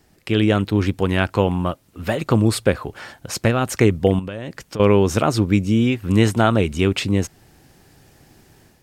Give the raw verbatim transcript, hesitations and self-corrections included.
Kilian túži po nejakom veľkom úspechu, speváckej bombe, ktorú zrazu vidí v neznámej dievčine.